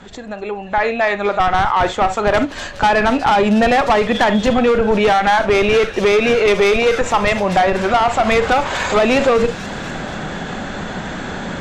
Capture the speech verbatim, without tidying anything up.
െങ്കിലും ഉണ്ടായില്ല എന്നുള്ളതാണ് ആശ്വാസകരം. കാരണം ഇന്നലെ വൈകിട്ട് അഞ്ചു മണിയോട് കൂടിയാണ് വേലിയേറ്റ വേലി വേലിയേറ്റ സമയം ഉണ്ടായിരുന്നത്. ആ സമയത്ത് വലിയ തോതിൽ